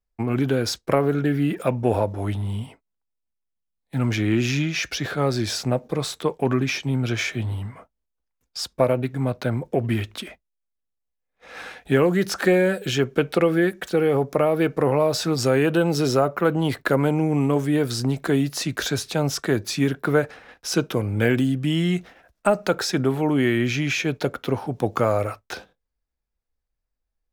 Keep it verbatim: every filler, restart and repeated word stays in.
lidé spravedliví a bohabojní. Jenomže Ježíš přichází s naprosto odlišným řešením, s paradigmatem oběti. Je logické, že Petrovi, kterého právě prohlásil za jeden ze základních kamenů nově vznikající křesťanské církve, se to nelíbí a tak si dovoluje Ježíše tak trochu pokárat.